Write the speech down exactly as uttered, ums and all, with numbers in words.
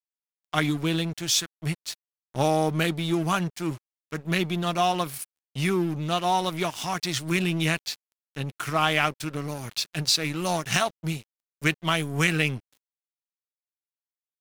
Are you willing to submit? Or maybe you want to, but maybe not all of you, not all of your heart is willing yet. Then cry out to the Lord and say, Lord, help me with my willing.